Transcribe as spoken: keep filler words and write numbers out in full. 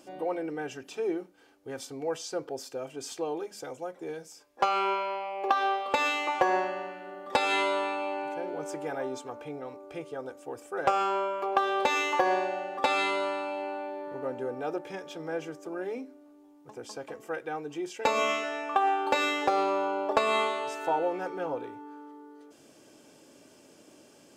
Going into measure two, we have some more simple stuff, just slowly. Sounds like this. Okay, once again, I use my pinky on that fourth fret. We're going to do another pinch in measure three with our second fret down the G string. Just following that melody.